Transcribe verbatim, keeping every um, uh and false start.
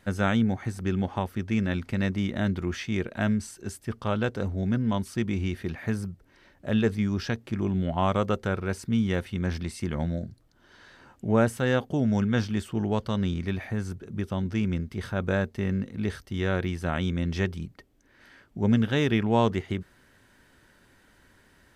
زعيم حزب المحافظين الكندي أندرو شير أمس استقالته من منصبه في الحزب الذي يشكل المعارضة الرسمية في مجلس العموم. وسيقوم المجلس الوطني للحزب بتنظيم انتخابات لاختيار زعيم جديد. ومن غير الواضح